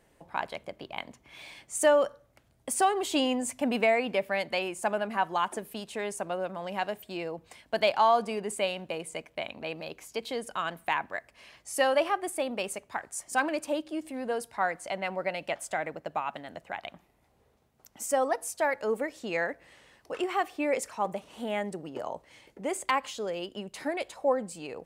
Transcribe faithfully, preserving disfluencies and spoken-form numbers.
project at the end. So sewing machines can be very different. They, some of them have lots of features, some of them only have a few, but they all do the same basic thing. They make stitches on fabric. So they have the same basic parts. So I'm going to take you through those parts, and then we're going to get started with the bobbin and the threading. So let's start over here. What you have here is called the hand wheel. This actually, you turn it towards you,